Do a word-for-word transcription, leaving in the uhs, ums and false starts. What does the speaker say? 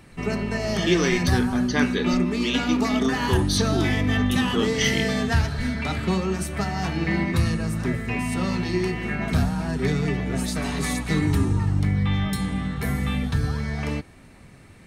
He later attended Reading New Code School in Berkshire.